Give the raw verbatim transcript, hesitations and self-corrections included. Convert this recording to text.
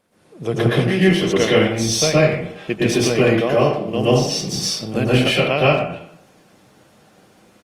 The computer was going insane. It displayed garbled nonsense and then shut down.